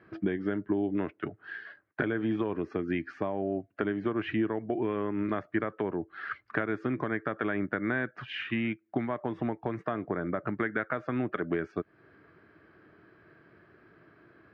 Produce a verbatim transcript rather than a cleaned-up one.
De exemplu, nu știu, televizorul, să zic, sau televizorul și robo- aspiratorul, care sunt conectate la internet și cumva consumă constant curent. Dacă îmi plec de acasă, nu trebuie să